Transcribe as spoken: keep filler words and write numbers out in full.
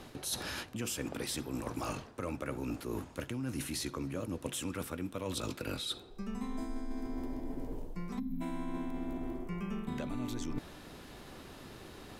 Jo sempre he sigut normal, però em pregunto per què un edifici com jo no pot ser un referent per als altres. Demana els ajuts.